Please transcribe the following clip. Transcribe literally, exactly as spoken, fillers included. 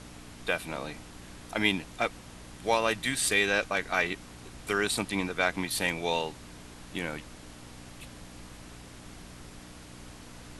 Definitely. I mean, I, while I do say that, like I, there is something in the back of me saying, well, you know,